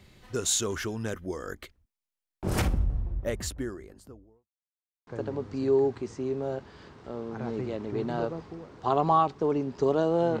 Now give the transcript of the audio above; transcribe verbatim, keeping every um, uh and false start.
The Social Network. Experience the world. Tatama P O කිසිම මේ කියන්නේ වෙන පරමාර්ථ වලින් තොරව